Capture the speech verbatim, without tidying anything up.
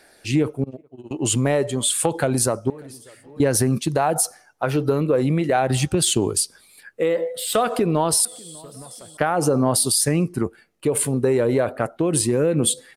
dia com os médiuns focalizadores e as entidades, ajudando aí milhares de pessoas. É, só que nós, nossa casa, nosso centro, que eu fundei aí há quatorze anos,